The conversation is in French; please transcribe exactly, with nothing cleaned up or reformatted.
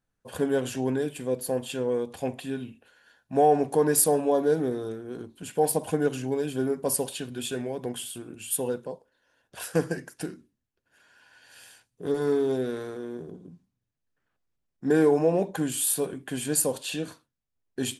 Première journée, tu vas te sentir euh, tranquille. Moi, en me connaissant moi-même, euh, je pense la première journée, je vais même pas sortir de chez moi, donc je ne saurais pas. Euh, mais au moment que je, so- que je vais sortir,